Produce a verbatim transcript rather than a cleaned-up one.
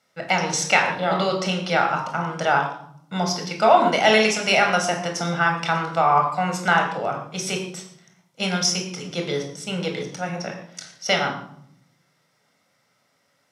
älskar. Ja. Och då tänker jag att andra måste tycka om det. Eller liksom det enda sättet som han kan vara konstnär på i sitt, inom sitt gebit, sin gebit, vad heter det? Säger man?